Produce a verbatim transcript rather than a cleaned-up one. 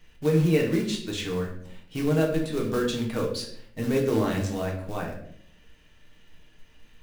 When he had reached the shore, he went up into a birchen copse, and made the lions lie quiet.